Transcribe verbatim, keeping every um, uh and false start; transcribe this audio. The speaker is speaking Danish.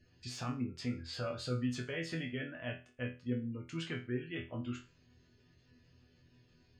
de sammenligner tingene. Så, så vi er tilbage til igen, at, at jamen, når du skal vælge, om du